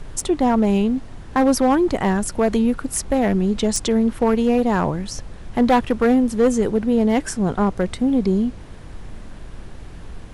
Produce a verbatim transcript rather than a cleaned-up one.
Mister Dalmain, I was wanting to ask whether you could spare me just during forty-eight hours, and Doctor Brand's visit would be an excellent opportunity.